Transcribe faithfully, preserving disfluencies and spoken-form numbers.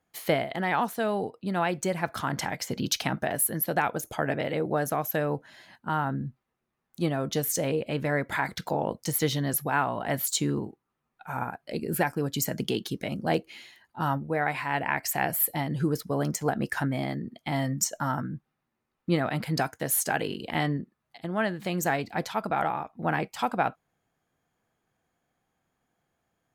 fit. And I also, you know, I did have contacts at each campus. And so that was part of it. It was also, um, you know, just a, a very practical decision as well as to uh, exactly what you said, the gatekeeping, like um, where I had access and who was willing to let me come in and, um, you know, and conduct this study. And, and one of the things I, I talk about when I talk about